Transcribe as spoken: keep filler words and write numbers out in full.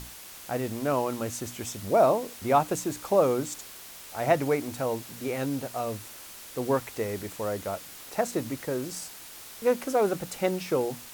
I didn't know, and my sister said, well, the office is closed. I had to wait until the end of the workday before I got tested because, because I was a potential